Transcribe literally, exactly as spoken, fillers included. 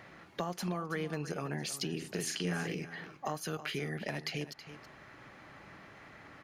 Baltimore Ravens owner Steve Bisciotti also appeared in a tape.